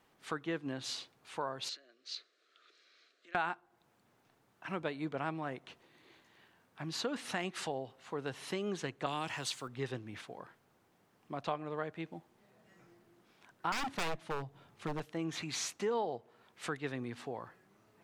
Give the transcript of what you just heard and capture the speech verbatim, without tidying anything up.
forgiveness for our sins. You know, I, I don't know about you, but I'm like, I'm so thankful for the things that God has forgiven me for. Am I talking to the right people? I'm thankful for the things he's still forgiving me for.